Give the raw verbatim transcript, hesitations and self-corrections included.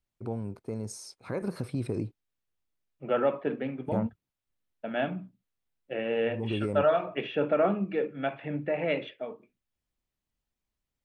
بونج، تنس، الحاجات الخفيفة دي. جربت البينج يعني بونج. تمام. آه، البونج جامد. الشطرنج الشطرنج ما فهمتهاش قوي.